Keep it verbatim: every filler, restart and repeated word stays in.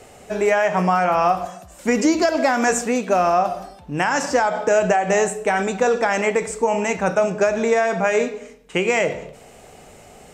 लिया है हमारा फिजिकल केमिस्ट्री का next chapter that is chemical kinetics को हमने खत्म कर लिया है भाई, ठीक है।